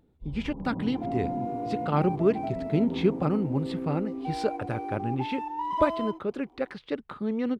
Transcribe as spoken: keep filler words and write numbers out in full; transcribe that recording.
یہ چھ تکلیف دہ ز کارٕبٲرۍ کتھ کٔنۍ چھ پنن منصفانہ حصہٕ ادا کرنہٕ نش بچنہٕ خٲطرٕ ٹیکسچر خٲمین ہُند